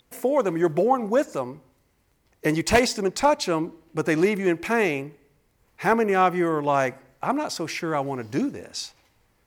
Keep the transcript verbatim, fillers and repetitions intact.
for them. You're born with them, and you taste them and touch them, but they leave you in pain. How many of you are like, I'm not so sure I want to do this?